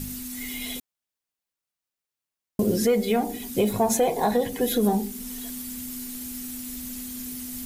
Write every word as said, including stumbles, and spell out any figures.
Nous aidions les Français à rire plus souvent.